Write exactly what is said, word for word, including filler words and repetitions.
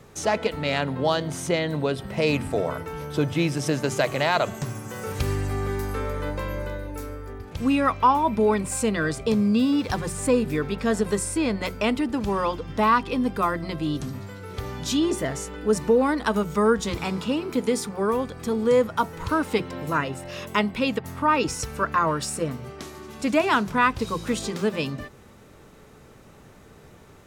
Second man, one sin was paid for. So Jesus is the second Adam. We are all born sinners in need of a Savior because of the sin that entered the world back in the Garden of Eden. Jesus was born of a virgin and came to this world to live a perfect life and pay the price for our sin. Today on Practical Christian Living,